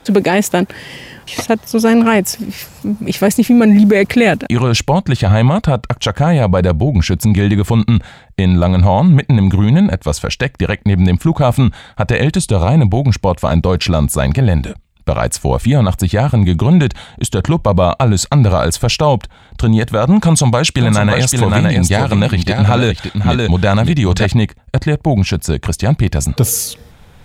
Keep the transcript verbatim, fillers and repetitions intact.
zu begeistern. Es hat so seinen Reiz. Ich weiß nicht, wie man Liebe erklärt. Ihre sportliche Heimat hat Akçakaya bei der Bogenschützengilde gefunden. In Langenhorn, mitten im Grünen, etwas versteckt direkt neben dem Flughafen, hat der älteste reine Bogensportverein Deutschlands sein Gelände. Bereits vor vierundachtzig Jahren gegründet, ist der Club aber alles andere als verstaubt. Trainiert werden kann zum Beispiel in einer erst vor wenigen Jahren errichteten Halle mit moderner Videotechnik, erklärt Bogenschütze Christian Petersen. Das